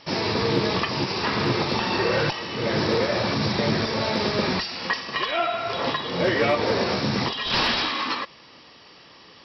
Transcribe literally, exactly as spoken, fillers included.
There you go.